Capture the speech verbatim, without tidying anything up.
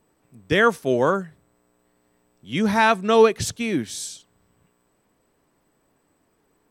Therefore, you have no excuse.